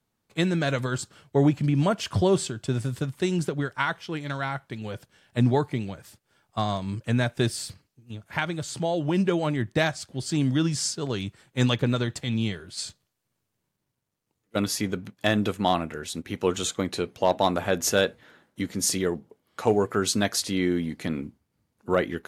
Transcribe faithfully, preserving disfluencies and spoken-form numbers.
in the metaverse where we can be much closer to the, the things that we're actually interacting with and working with. Um, and that this, you know, having a small window on your desk will seem really silly in like another ten years. You're going to see the end of monitors, and people are just going to plop on the headset. You can see your coworkers next to you. You can write your